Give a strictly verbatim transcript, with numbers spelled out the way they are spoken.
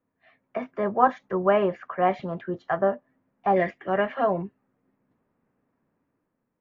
As they watched the waves crashing into each other, Alice thought of home.